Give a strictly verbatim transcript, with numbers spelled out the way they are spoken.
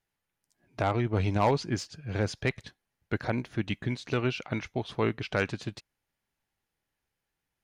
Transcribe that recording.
Darüber hinaus ist "Respekt" bekannt für die künstlerisch anspruchsvoll gestaltete